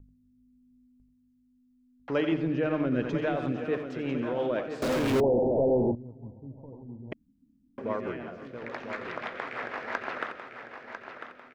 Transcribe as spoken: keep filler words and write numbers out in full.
Ladies and gentlemen, the two thousand fifteen Rolex Barbary.